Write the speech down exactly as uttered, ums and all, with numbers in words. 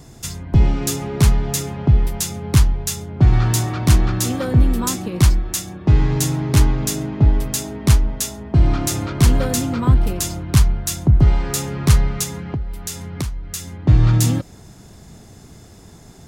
E-learning market. E-learning market.